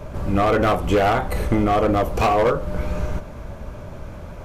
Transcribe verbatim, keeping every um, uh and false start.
Not enough jack, not enough power.